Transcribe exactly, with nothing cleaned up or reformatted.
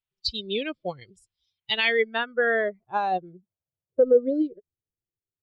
team uniforms. And I remember um, from a really